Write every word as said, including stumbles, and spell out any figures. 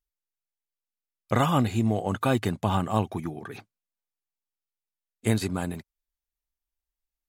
Rahanhimo on kaiken pahan alkujuuri. Ensimmäinen